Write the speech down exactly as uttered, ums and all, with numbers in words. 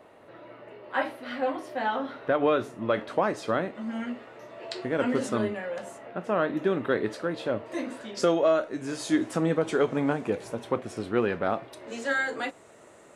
I, I almost fell. That was like twice, right? Mm-hmm. We gotta I'm put just some. really nervous. That's all right. You're doing great. It's a great show. Thanks, Steve. So, uh, is this your, tell me about your opening night gifts. That's what this is really about. These are my